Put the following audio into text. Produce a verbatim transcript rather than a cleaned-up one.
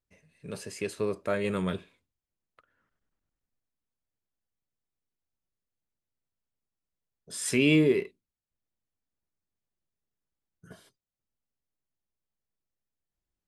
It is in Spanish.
No sé si eso está bien o mal. Sí,